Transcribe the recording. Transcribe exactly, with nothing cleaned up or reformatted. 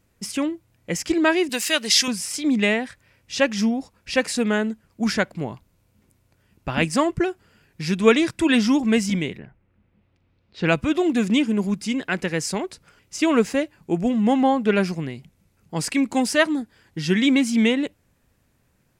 Question : est-ce qu'il m'arrive de faire des choses similaires chaque jour, chaque semaine ou chaque mois ? Par exemple, je dois lire tous les jours mes emails. Cela peut donc devenir une routine intéressante si on le fait au bon moment de la journée. En ce qui me concerne, je lis mes emails